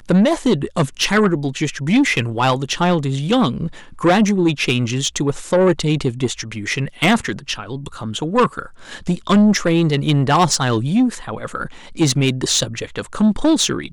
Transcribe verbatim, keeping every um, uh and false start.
The method of charitable distribution while the child is young gradually changes to authoritative distribution after the child becomes a worker. The untrained and indocile youth, however, is made the subject of compulsory